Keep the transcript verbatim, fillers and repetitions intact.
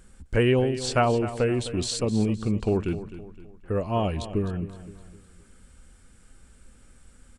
Pale, sallow face was suddenly contorted. Her eyes burned.